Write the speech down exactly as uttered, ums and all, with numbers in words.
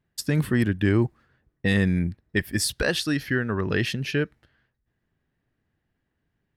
thing for you to do, and if especially if you're in a relationship,